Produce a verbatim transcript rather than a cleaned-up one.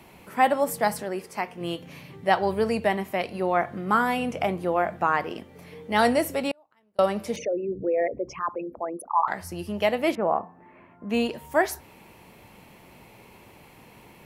Incredible stress relief technique that will really benefit your mind and your body. Now in this video, I'm going to show you where the tapping points are so you can get a visual. The first